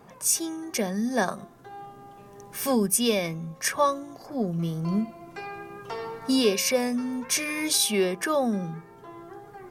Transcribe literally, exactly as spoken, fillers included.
清枕冷，复见窗户明。夜深知雪重，